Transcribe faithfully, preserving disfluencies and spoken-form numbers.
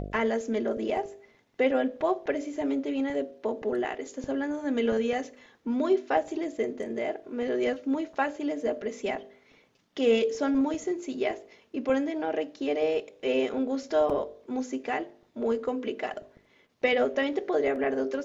a las melodías, pero el pop precisamente viene de popular. Estás hablando de melodías muy fáciles de entender, melodías muy fáciles de apreciar, que son muy sencillas y por ende no requiere eh, un gusto musical muy complicado. Pero también te podría hablar de otros